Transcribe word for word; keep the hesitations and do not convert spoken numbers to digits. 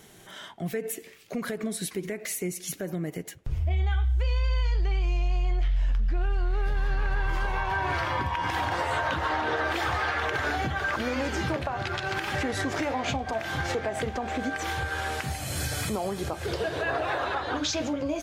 En fait, concrètement, ce spectacle, c'est ce qui se passe dans ma tête. Ne me dit-on pas que souffrir en chantant fait passer le temps plus vite ? Non, on le dit pas. Bouchez-vous le nez.